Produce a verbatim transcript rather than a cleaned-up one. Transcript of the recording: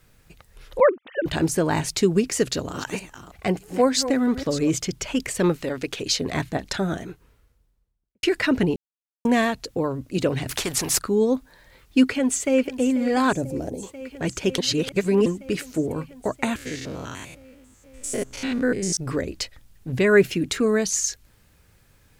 or sometimes the last two weeks of July, and force their employees to take some of their vacation at that time. If your company is doing that, or you don't have kids in school, you can save a lot of money by taking Thanksgiving before or after July. September is great. Very few tourists.